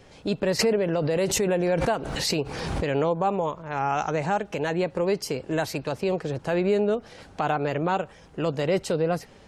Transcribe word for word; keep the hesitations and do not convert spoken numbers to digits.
y preserven los derechos y la libertad, sí, pero no vamos a dejar que nadie aproveche la situación que se está viviendo para mermar los derechos de las